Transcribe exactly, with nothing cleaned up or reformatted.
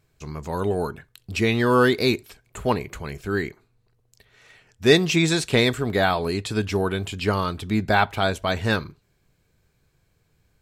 of our Lord. January eighth, twenty twenty-three. Then Jesus came from Galilee to the Jordan to John to be baptized by him.